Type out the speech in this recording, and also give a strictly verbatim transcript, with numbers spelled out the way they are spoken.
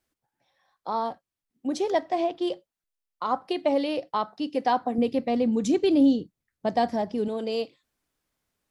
अ, मुझे लगता है कि आपके पहले आपकी किताब पढ़ने के पहले मुझे भी नहीं पता था कि उन्होंने